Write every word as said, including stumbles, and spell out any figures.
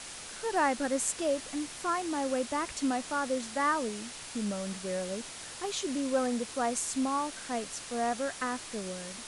Could I but escape and find my way back to my father's valley, he moaned wearily, I should be willing to fly small kites forever afterward.